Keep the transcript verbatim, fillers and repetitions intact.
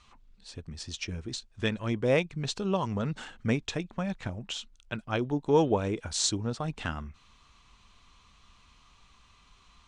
said Missus Jervis. "Then I beg Mister Longman may take my accounts, and I will go away as soon as I can."